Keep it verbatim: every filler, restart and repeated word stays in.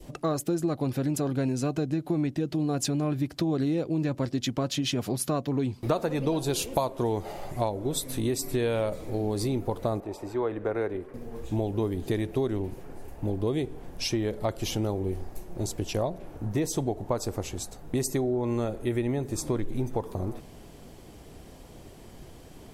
Astăzi, la conferința organizată de Comitetul Național Victorie, unde a participat și șeful statului. Data de douăzeci și patru august este o zi importantă, este ziua eliberării Moldovei, teritoriul Moldovei și a Chișinăului în special, de sub ocupație fascistă. Este un eveniment istoric important.